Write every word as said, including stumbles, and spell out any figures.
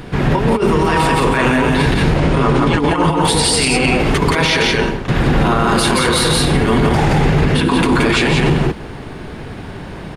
With the life of a band, um, you know, one hopes to see progression, uh, as far as, you know, musical progression.